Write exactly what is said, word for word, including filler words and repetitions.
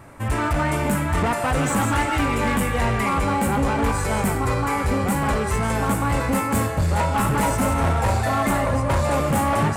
Bapak Risa Mandi Liliane, Bapak Risa, Bapak Risa, Bapak Risa, Bapak Risa, Bapak Risa,